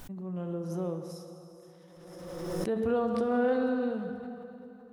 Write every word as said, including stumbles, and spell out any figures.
Ninguno de los dos. De pronto el,